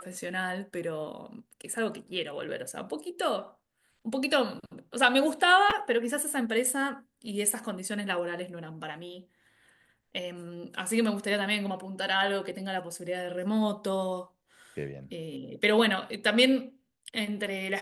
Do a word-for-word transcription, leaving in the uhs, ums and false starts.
profesional, pero que es algo que quiero volver. O sea, un poquito, un poquito, o sea, me gustaba, pero quizás esa empresa y esas condiciones laborales no eran para mí. Em, así que me gustaría también como apuntar a algo que tenga la posibilidad de remoto. Qué bien. Eh, pero bueno, eh, también entre la